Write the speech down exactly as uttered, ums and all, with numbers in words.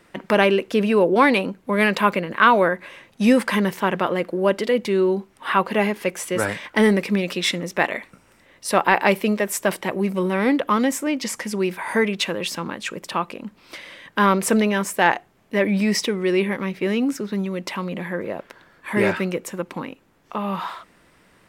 but I give you a warning, we're going to talk in an hour, you've kind of thought about like, what did I do? How could I have fixed this? Right. And then the communication is better. So I, I think that's stuff that we've learned, honestly, just because we've hurt each other so much with talking. Um, something else that, that used to really hurt my feelings was when you would tell me to hurry up. Hurry yeah. up and get to the point. Oh,